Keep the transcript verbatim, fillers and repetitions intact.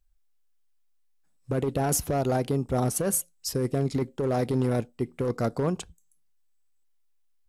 but it asks for login process, so you can click to log in your TikTok account.